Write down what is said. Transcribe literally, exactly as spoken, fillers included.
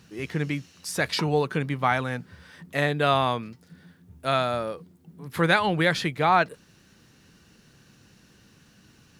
it couldn't be sexual, it couldn't be violent, and um, uh, for that one we actually got